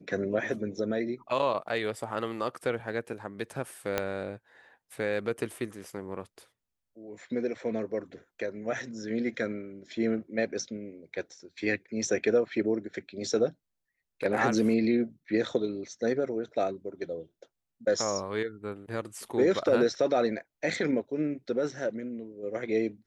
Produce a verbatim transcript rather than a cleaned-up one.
كان واحد من زمايلي. اه ايوه صح، انا من اكتر الحاجات اللي حبيتها في في باتل فيلد السنايبرات. وفي ميدل اوف اونر برضه كان واحد زميلي، كان في ماب اسم كانت فيها كنيسة كده وفي برج في الكنيسة ده. كان واحد عارف. زميلي بياخد السنايبر ويطلع على البرج دوت بس. اه ويفضل هارد سكوب بيفضل بقى. يصطاد علينا. آخر ما كنت بزهق منه بروح جايب